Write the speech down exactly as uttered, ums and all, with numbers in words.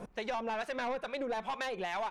จะยอมรับแล้วใช่ไหมว่าจะไม่ดูแลพ่อแม่อีกแล้วอ่ะ